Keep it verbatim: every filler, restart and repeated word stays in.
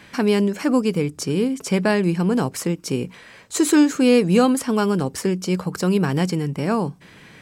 하면 회복이 될지, 재발 위험은 없을지, 수술 후에 위험 상황은 없을지 걱정이 많아지는데요.